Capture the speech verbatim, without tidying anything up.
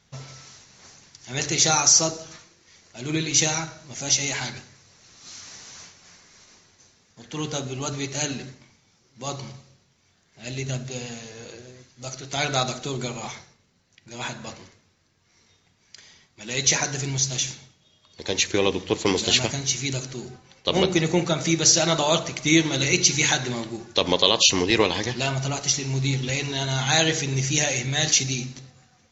عملت اشعه على السطح، قالوا لي الاشعه ما فيهاش اي حاجه. قلت له طب الواد بيتقلب بطنه، قال لي طب دكتور تعالى على دكتور جراح جراحه بطن. ما لقيتش حد في المستشفى. ما كانش فيه ولا دكتور في المستشفى؟ ما كانش فيه دكتور. طب ممكن يكون كان فيه، بس انا دورت كتير ما لقيتش فيه حد موجود. طب ما طلعتش للمدير ولا حاجه؟ لا ما طلعتش للمدير، لان انا عارف ان فيها اهمال شديد.